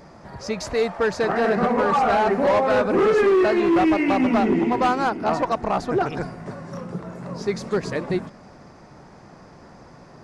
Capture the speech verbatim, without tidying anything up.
sixty-eight percent yan in the first half. Off averages will tell you, dapat bababa. Bumaba nga, kaso kapraso lang. six percent.